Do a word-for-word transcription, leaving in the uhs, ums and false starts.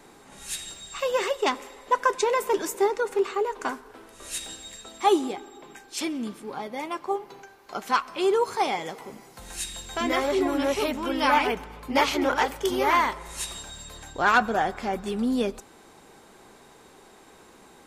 هيا هيا، لقد جلس الأستاذ في الحلقة. هيا شنفوا آذانكم وفعلوا خيالكم، فنحن نحب اللعب، نحن أذكياء. وعبر أكاديمية